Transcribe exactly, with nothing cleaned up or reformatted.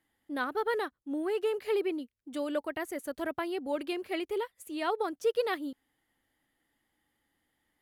ନା ବାବା ନା, ମୁଁ ଏ ଗେମ୍ ଖେଳିବିନି । ଯୋଉ ଲୋକଟା ଶେଷଥର ପାଇଁ ଏ ବୋର୍ଡ ଗେମ୍ ଖେଳିଥିଲା, ସିଏ ଆଉ ବଞ୍ଚିକି ନାହିଁ ।